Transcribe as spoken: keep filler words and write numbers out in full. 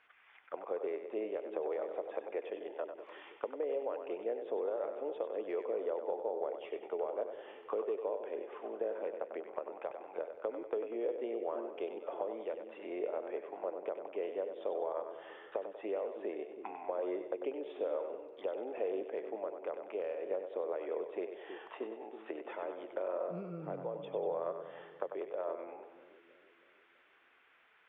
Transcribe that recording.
咁佢哋啲人就會有濕疹嘅出現啦。咁咩環境因素咧？嗱，通常咧，如果佢哋有嗰個遺傳嘅話咧，佢哋嗰個皮膚咧係特別敏感嘅。咁對於一啲環境可以引致啊皮膚敏感嘅因素啊，甚至有時唔係經常引起皮膚敏感嘅因素，例如好似天時太熱啊、太乾燥啊，特別啊。嗯